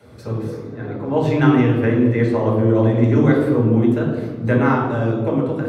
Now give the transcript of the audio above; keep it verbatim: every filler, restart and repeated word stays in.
Zo, ja, ik kon wel zien aan Heerenveen in het eerste half uur hadden jullie heel erg veel moeite. Daarna uh, kwam er toch echt